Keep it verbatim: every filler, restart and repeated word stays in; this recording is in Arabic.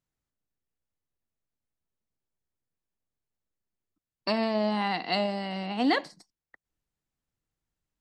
آه آه عنب.